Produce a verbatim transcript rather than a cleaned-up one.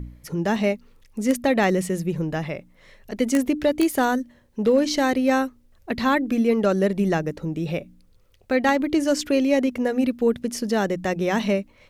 ਹੁੰਦਾ ਹੈ, ਜਿਸ ਦਾ ਡਾਇਲਿਸਿਸ ਵੀ ਹੁੰਦਾ ਹੈ ਅਤੇ ਜਿਸ ਦੀ ਪ੍ਰਤੀ ਸਾਲ ਦੋ ਇਸ਼ਾਰੀਆ ਅਠਾਹਠ ਬਿਲੀਅਨ ਡਾਲਰ ਦੀ ਲਾਗਤ ਹੁੰਦੀ ਹੈ। ਪਰ ਡਾਇਬਟੀਜ਼ ਆਸਟ੍ਰੇਲੀਆ ਦੀ ਇੱਕ ਨਵੀਂ ਰਿਪੋਰਟ ਵਿੱਚ ਸੁਝਾਅ ਦਿੱਤਾ ਗਿਆ ਹੈ